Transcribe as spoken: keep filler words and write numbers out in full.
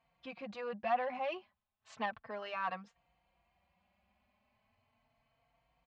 You could do it better, hey? Snapped Curly Adams.